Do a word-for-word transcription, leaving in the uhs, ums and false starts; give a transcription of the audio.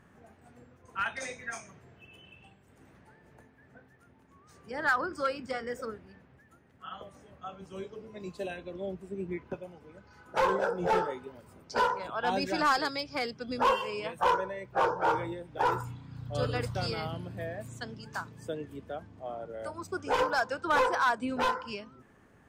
आगे लेके जाऊंगा यार। राहुल जोई जेलस होगी। हाँ उसको अब जोई को भी मैं नीचे लाया करूँगा, उनको भी हीट खत्म हो गई है तो वो नीचे रहेगी हमारे। ठीक है। और अभी फिलहाल हमें एक हेल्प भी मिल रही है, हमें एक हेल्प मिल गई है गाइस, जो लड़की है नाम है संगीता। संगीता और तुम उसको दीदी बुलाते हो, तुम्हारे से आधी उम्र की है।